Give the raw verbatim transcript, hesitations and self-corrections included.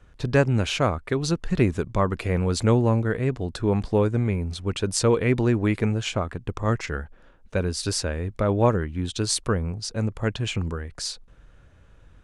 To deaden the shock, it was a pity that Barbicane was no longer able to employ the means which had so ably weakened the shock at departure, that is to say, by water used as springs and the partition breaks.